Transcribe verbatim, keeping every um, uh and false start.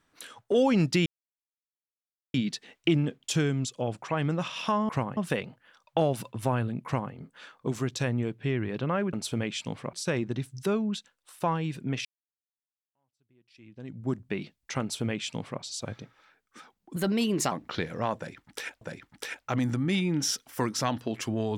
or indeed in terms of crime and the halving of violent crime over a ten-year period. And I would transformational for us say that if those five missions are to be achieved, then it would be transformational for our society. The means aren't clear, are they? They. I mean, the means, for example, towards